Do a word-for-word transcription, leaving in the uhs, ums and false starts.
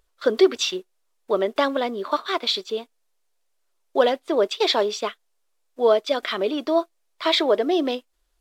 很对不起，我们耽误了你画画的时间。我来自我介绍一下，我叫卡梅利多，她是我的妹妹。